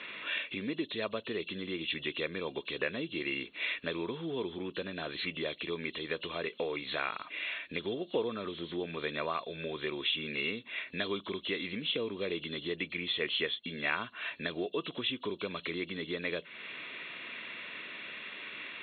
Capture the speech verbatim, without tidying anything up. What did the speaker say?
humidity yambatĩra ikinyirie gĩcunjĩ kĩa mĩrongo kenda na igĩrĩ naruo rũhuho rũhurutane na thibidi ya kilomita ithatũ harĩ o ithaa. Nĩguo gũkorwo na rũthuthuo mũthenya wa ũmũthĩ rũcinĩ na gũikũrũkia ithimi cia ũrugarĩ nginyagia degree Celsius inya, naguo ũtukũ cikũrũke makĩria nginyagia negative